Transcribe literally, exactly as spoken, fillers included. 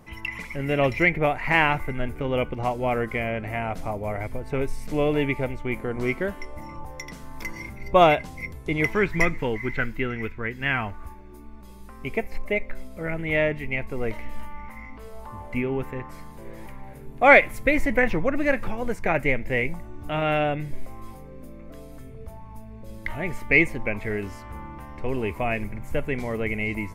and then I'll drink about half and then fill it up with hot water again, half hot water, half hot. So it slowly becomes weaker and weaker. But in your first mugful, which I'm dealing with right now, it gets thick around the edge and you have to like deal with it. Alright, Space Adventure. What are we gonna call this goddamn thing? Um, I think Space Adventure is totally fine, but it's definitely more like an eighties